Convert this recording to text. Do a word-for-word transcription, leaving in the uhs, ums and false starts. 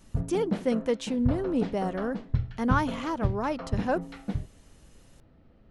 did think that you knew me better, and I had a right to hope